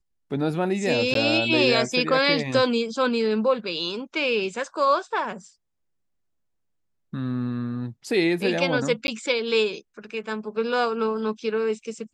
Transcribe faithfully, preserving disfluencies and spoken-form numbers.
Pues no es mala idea, o sea, la Sí, idea así sería con el que, toni- sonido envolvente, esas cosas. mm, sí, Y sería que no se bueno. pixelee, porque tampoco lo, lo- no quiero es que se